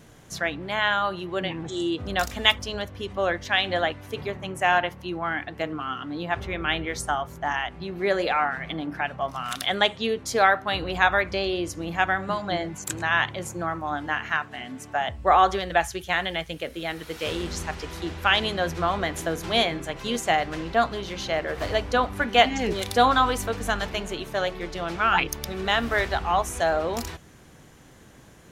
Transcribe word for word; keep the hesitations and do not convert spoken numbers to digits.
right now. You wouldn't yes. be, you know, connecting with people or trying to like figure things out if you weren't a good mom. And you have to remind yourself that you really are an incredible mom. And like you, to our point, we have our days, we have our moments, and that is normal and that happens. But we're all doing the best we can. And I think at the end of the day, you just have to keep finding those moments, those wins, like you said, when you don't lose your shit, or like don't forget yes. to, don't always focus on the things that you feel like you're doing wrong. Right. Remember to also